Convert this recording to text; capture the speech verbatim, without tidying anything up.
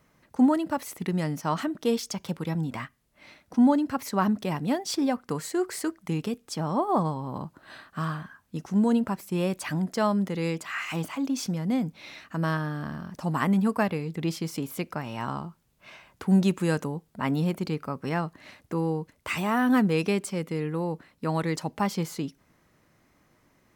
굿모닝 팝스 들으면서 함께 시작해 보려 합니다. 굿모닝 팝스와 함께하면 실력도 쑥쑥 늘겠죠. 아, 이 굿모닝 팝스의 장점들을 잘 살리시면은 아마 더 많은 효과를 누리실 수 있을 거예요. 동기부여도 많이 해드릴 거고요. 또 다양한 매개체들로 영어를 접하실 수 있고